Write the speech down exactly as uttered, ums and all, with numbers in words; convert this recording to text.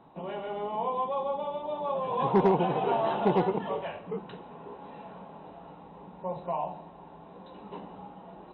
Wait, wait, wait, whoa, whoa, whoa, whoa, whoa, whoa, whoa, whoa. Okay. Close call.